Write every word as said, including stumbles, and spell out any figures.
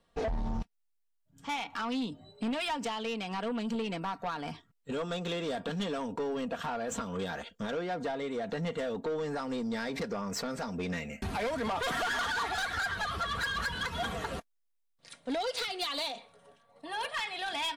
Hey, Aoi, you know your jolly and I don't mind clean and back wale. You don't mind clean at any long go into Harvest and Riare. I don't have jolly at any tell going down in Yaifidon, Swansang Binane. I owed him up. Low tiny ale. Low tiny lole,